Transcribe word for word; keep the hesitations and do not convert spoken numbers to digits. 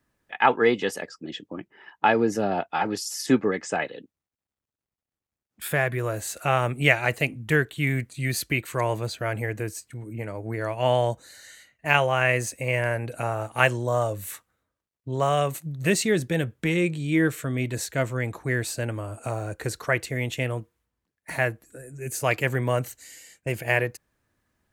outrageous exclamation point. I was uh I was super excited. Fabulous. Um, yeah, I think Dirk, you you speak for all of us around here. That's, you know, we are all allies, and uh, I love love. This year has been a big year for me discovering queer cinema because uh, Criterion Channel had, it's like every month they've added